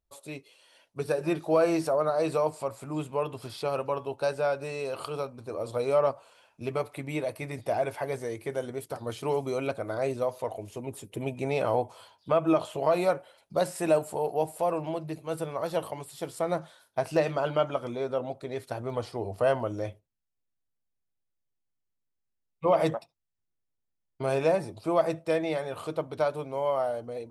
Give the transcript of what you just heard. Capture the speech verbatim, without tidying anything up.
دراستي بتقدير كويس، او انا عايز اوفر فلوس برضو في الشهر برضو كذا. دي خطط بتبقى صغيرة لباب كبير. اكيد انت عارف حاجة زي كده، اللي بيفتح مشروع بيقول لك انا عايز اوفر خمسمائة ستمائة جنيه اهو، مبلغ صغير. بس لو ف- وفره لمدة مثلا عشر خمستاشر سنة هتلاقي مع المبلغ اللي يقدر ممكن يفتح بيه مشروعه. فاهم ولا ايه؟ في واحد، ما هي لازم في واحد تاني يعني الخطط بتاعته ان هو ما